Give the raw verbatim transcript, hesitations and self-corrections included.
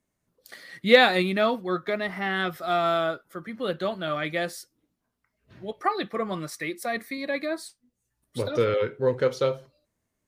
Yeah, and you know, we're gonna have uh, for people that don't know, I guess we'll probably put them on the stateside feed. I guess what stuff. The World Cup stuff.